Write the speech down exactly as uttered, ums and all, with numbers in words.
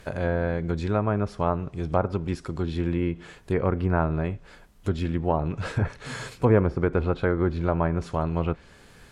E, Godzilla Minus One jest bardzo blisko Godzilli tej oryginalnej, Godzilli One. Powiemy sobie też dlaczego Godzilla Minus One. Może